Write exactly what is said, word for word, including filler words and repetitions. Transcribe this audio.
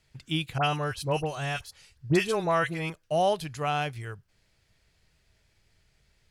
e-commerce, mobile apps, digital marketing, all to drive your